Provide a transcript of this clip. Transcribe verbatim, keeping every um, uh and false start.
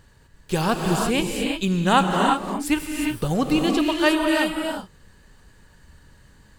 क्या तुसें इन्ना कम्म सिर्फ द'ऊं दिनें च मकाई ओड़ेआ?